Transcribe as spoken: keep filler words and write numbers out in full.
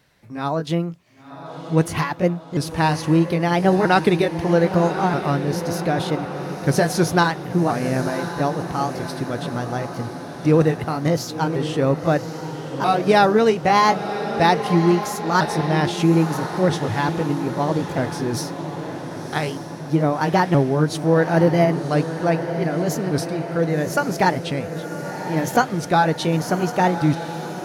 Acknowledging what's happened this past week, and I know we're not going to get political on, on this discussion because that's just not who I am. I dealt with politics too much in my life to deal with it on this on this show. But uh, yeah, really bad, bad few weeks. Lots of mass shootings. Of course, what happened in Uvalde, Texas. I, you know, I got no words for it other than like, like you know, listening to Steve Kerr the other day. Something's got to change. You know, something's got to change. Somebody's got to do.